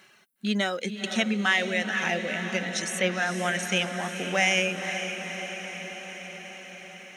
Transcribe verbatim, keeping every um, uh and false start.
You know, it, it can't be my way or the highway. I'm going to just say what I want to say and walk away.